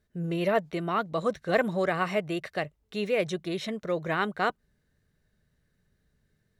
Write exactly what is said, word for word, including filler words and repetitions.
मेरा दिमाग बहुत गर्म हो रहा है देखकर कि वे एजुकेशन प्रोग्राम का